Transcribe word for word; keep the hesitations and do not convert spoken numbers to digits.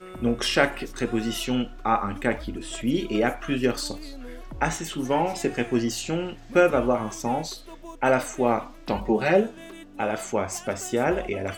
Donc chaque préposition a un cas qui le suit et a plusieurs sens. Assez souvent, ces prépositions peuvent avoir un sens à la fois temporel, à la fois spatial et à la